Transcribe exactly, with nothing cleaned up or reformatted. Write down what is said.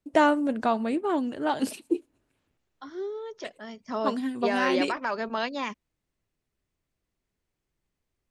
Tâm mình còn mấy vòng nữa lận. À, trời ơi thôi, vòng hai vòng giờ hai giờ đi. bắt đầu cái mới nha.